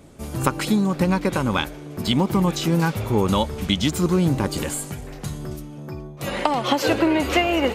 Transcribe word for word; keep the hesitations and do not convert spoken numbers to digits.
作品を手掛けたのは地元の中学校の美術部員たちです。あ、発色めっちゃいいで